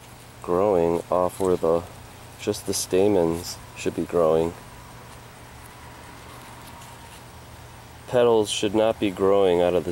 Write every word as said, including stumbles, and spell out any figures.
growing off where the just the stamens should be growing. Petals should not be growing out of the